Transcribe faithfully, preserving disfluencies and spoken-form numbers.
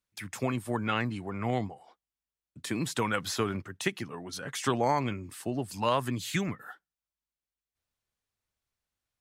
through twenty-four ninety were normal. The Tombstone episode in particular was extra long and full of love and humor.